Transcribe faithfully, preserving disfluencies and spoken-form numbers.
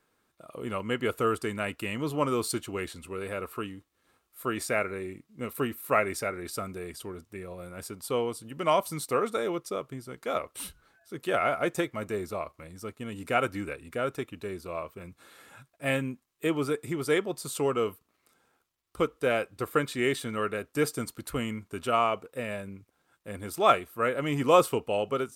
uh, you know, maybe a Thursday night game. It was one of those situations where they had a free, free Saturday, you know, free Friday, Saturday, Sunday sort of deal. And I said, so I said, you've been off since Thursday? What's up? And he's like, oh, psh. He's like, yeah, I, I take my days off, man. He's like, you know, you got to do that. You got to take your days off. And, and it was, he was able to sort of put that differentiation or that distance between the job and, and his life, right? I mean, he loves football, but it's,